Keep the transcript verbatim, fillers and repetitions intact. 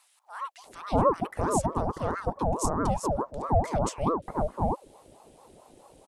I'd be funny because in the world is a dismal country.